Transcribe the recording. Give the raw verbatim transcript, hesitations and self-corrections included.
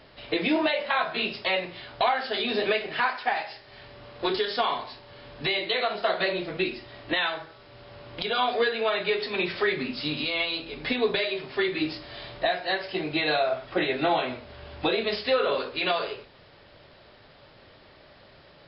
If you make hot beats and artists are using making hot tracks with your songs, then they're gonna start begging you for beats. Now, you don't really want to give too many free beats. You, you, people begging for free beats, that that can get uh pretty annoying. But even still, though, you know.